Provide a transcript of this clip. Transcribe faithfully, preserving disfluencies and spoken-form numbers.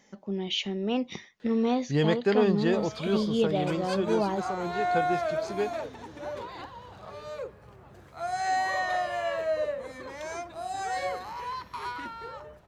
coneixement només cal Yemekten que önce no oturuyorsun sen yemeğini söylüyorsun ve sana önce karides cipsi ve